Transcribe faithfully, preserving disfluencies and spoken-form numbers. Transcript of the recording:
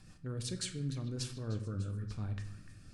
"There are six rooms on this floor," Verner replied.